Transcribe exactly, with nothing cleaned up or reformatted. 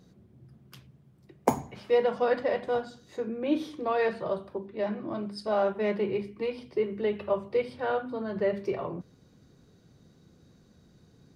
Ich werde heute etwas für mich Neues ausprobieren, und zwar werde ich nicht den Blick auf dich haben, sondern selbst die Augen.